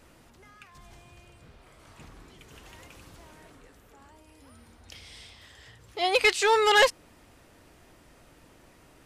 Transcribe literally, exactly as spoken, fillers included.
Я не хочу умирать.